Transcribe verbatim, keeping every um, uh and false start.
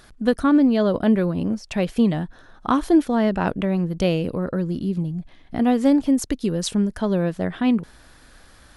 The common yellow underwings, Triphaena, often fly about during the day or early evening, and are then conspicuous from the color of their hindwings.